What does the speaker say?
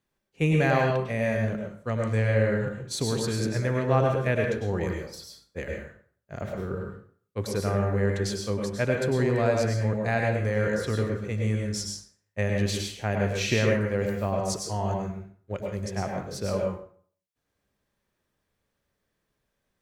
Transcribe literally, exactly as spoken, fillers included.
came out and from their sources, and there were a lot of editorials there. Uh, for folks that aren't aware, just folks editorializing or adding their sort of opinions and just kind of sharing their thoughts on what things happen. So